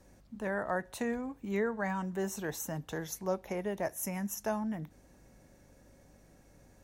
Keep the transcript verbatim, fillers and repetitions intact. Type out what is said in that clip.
There are two year-round visitor centers located at Sandstone and